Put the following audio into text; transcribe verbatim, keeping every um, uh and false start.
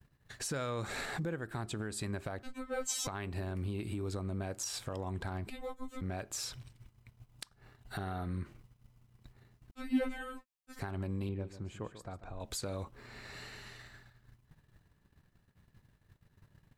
So a bit of a controversy in the fact that signed him. He he was on the Mets for a long time. Mets. Um, kind of in need of some shortstop help. So